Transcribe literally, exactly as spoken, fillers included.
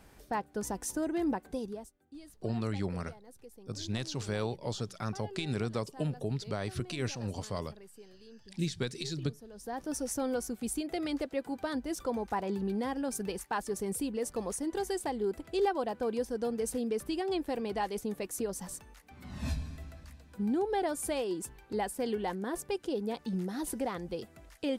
Onder jongeren. Dat is net zoveel als het aantal kinderen dat omkomt bij verkeersongevallen. Lisbeth, is het bekend? Número seis. La célula más pequeña y más grande. El